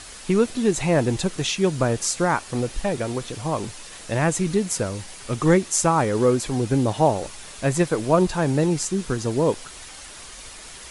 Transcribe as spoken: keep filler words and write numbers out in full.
He lifted his hand and took the shield by its strap from the peg on which it hung, and as he did so, a great sigh arose from within the hall, as if at one time many sleepers awoke.